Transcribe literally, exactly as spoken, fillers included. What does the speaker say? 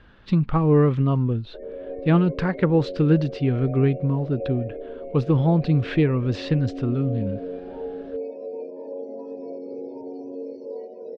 power of numbers, the unattackable stolidity of a great multitude, was the haunting fear of a sinister looming.